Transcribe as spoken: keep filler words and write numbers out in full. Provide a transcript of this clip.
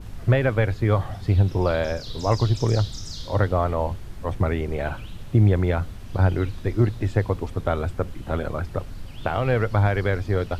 Meidän versio, siihen tulee valkosipulia, oreganoa, rosmariinia, timjamia, vähän yrtti, yrttisekoitusta tällaista italialaista. Tää on vähän eri versioita.